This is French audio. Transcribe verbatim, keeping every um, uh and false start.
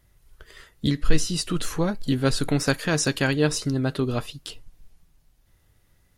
Il précise toutefois qu'il va se consacrer à sa carrière cinématographique.